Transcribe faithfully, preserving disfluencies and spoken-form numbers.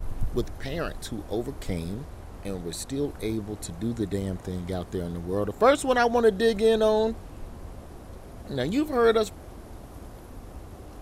with parents who overcame and were still able to do the damn thing out there in the world. The first one I want to dig in on, now you've heard us